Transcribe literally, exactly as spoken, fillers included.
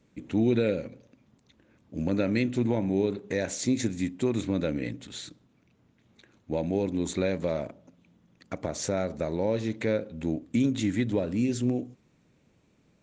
Leitura. O mandamento do amor é a síntese de todos os mandamentos. O amor nos leva a passar da lógica do individualismo